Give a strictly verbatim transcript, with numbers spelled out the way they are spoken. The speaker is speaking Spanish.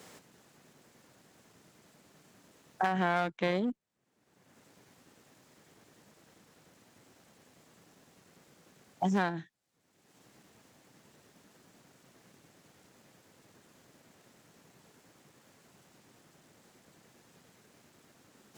Ajá, okey. Ajá.